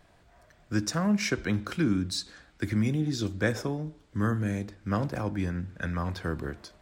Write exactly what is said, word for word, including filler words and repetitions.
The township includes the communities of Bethel, Mermaid, Mount Albion, and Mount Herbert.